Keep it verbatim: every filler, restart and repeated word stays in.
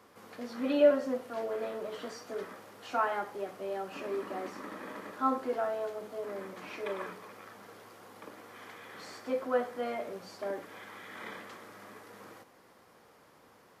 This video isn't for winning, it's just to try out the F A. I'll show you guys how good I am with it and should stick with it and start